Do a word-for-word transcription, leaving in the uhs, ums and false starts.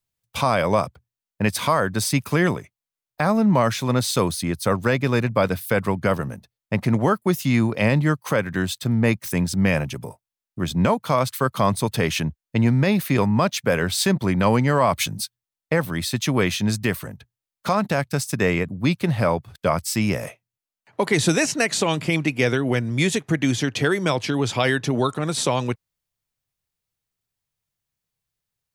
pile up, and it's hard to see clearly. Allen Marshall and Associates are regulated by the federal government and can work with you and your creditors to make things manageable. There is no cost for a consultation, and you may feel much better simply knowing your options. Every situation is different. Contact us today at we can help dot c a. Okay, so this next song came together when music producer Terry Melcher was hired to work on a song with